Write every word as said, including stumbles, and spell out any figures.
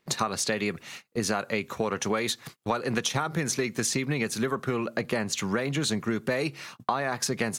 Tallaght Stadium is at a quarter to eight. While in the Champions League this evening, it's Liverpool against Rangers in Group A, Ajax against